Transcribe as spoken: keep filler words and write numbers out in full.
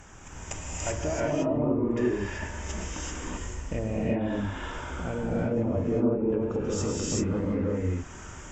I don't know who it is. And I don't know, I have no idea what difficult to see people in the grave.